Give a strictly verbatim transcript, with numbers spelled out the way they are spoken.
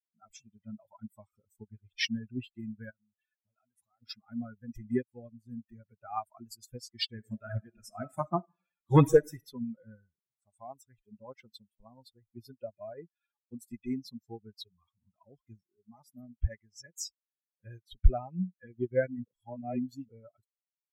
Abschnitte dann auch einfach vor Gericht schnell durchgehen werden, weil alle Fragen schon einmal ventiliert worden sind, der Bedarf, alles ist festgestellt, von daher wird das einfacher. Grundsätzlich zum äh, Verfahrensrecht in Deutschland, zum Verfahrensrecht, wir sind dabei, uns die Dänen zum Vorbild zu machen und auch Ge- Maßnahmen per Gesetz äh, zu planen. Äh, wir werden in Frau Naimsi äh, als